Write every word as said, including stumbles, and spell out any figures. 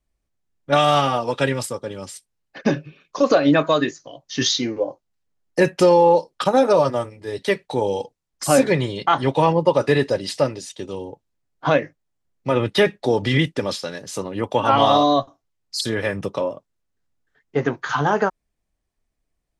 ああ、わかります、わかります。コウさん田舎ですか出身は？えっと、神奈川なんで結構すぐはい。あ、に横浜とか出れたりしたんですけど、はい。まあでも結構ビビってましたね。その横浜ああ、周辺とかは。いやでも神奈川